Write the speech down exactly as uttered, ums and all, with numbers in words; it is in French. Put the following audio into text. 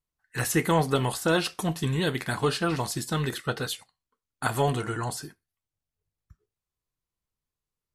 La séquence d'amorçage continue avec la recherche dans le système d'exploitation, avant de le lancer.